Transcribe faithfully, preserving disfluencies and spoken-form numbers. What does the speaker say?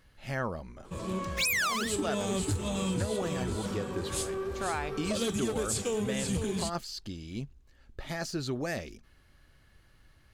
Harem. eleven. No way I will get this right. Try. Isidore Mankovsky passes away.